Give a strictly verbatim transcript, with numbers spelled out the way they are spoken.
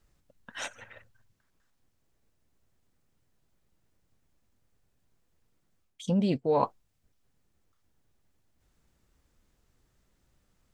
平底锅。